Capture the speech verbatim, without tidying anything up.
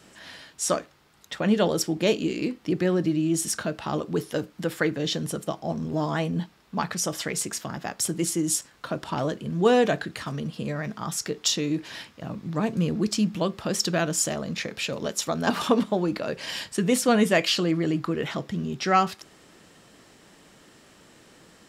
So twenty dollars will get you the ability to use this Copilot with the, the free versions of the online Microsoft three sixty-five app. So this is Copilot in Word. I could come in here and ask it to, you know, write me a witty blog post about a sailing trip. Sure, let's run that one while we go. So this one is actually really good at helping you draft.